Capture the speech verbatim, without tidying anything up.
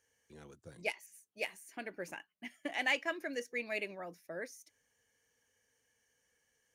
I would think. Yes. Yes. one hundred percent. And I come from the screenwriting world first.